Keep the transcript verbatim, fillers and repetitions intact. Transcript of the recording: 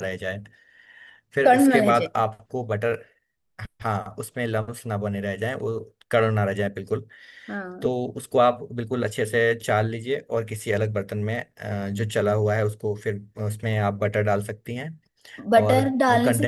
रह जाए। फिर कर्ण न उसके रह बाद जाए। आपको बटर, हाँ उसमें लम्स ना बने रह जाएं, वो कड़क ना रह जाए बिल्कुल। हाँ। तो उसको आप बिल्कुल अच्छे से चाल लीजिए, और किसी अलग बर्तन में अ, जो चला हुआ है उसको फिर उसमें आप बटर डाल सकती हैं। और बटर डालने से